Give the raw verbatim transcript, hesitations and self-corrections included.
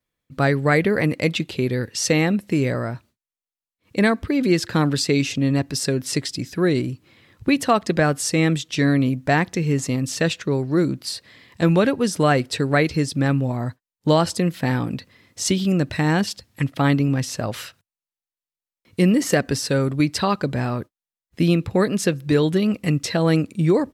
by writer and educator Sam Thiera. In our previous conversation in episode sixty-three, we talked about Sam's journey back to his ancestral roots and what it was like to write his memoir, Lost and Found, Seeking the Past and Finding Myself. In this episode, we talk about the importance of building and telling your